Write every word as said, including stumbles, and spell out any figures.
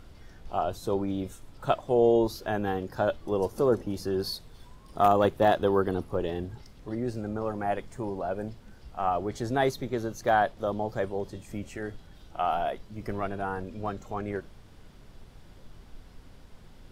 Uh, so we've cut holes and then cut little filler pieces uh, like that that we're going to put in. We're using the Miller-Matic two eleven, uh, which is nice because it's got the multi-voltage feature. Uh, you can run it on one twenty or